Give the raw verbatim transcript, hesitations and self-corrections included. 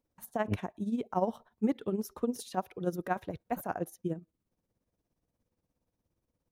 dass da K I auch mit uns Kunst schafft oder sogar vielleicht besser als wir.